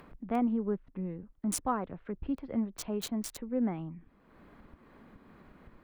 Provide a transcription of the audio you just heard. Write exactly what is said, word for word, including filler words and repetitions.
Then he withdrew, in spite of repeated invitations to remain.